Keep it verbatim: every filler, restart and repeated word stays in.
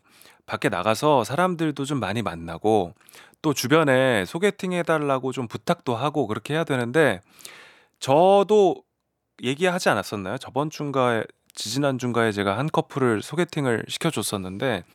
밖에 나가서 사람들도 좀 많이 만나고 또 주변에 소개팅 해 달라고 좀 부탁도 하고 그렇게 해야 되는데 저도 얘기하지 않았었나요? 저번 주인가에 지지난 주인가에 제가 한 커플을 소개팅을 시켜 줬었는데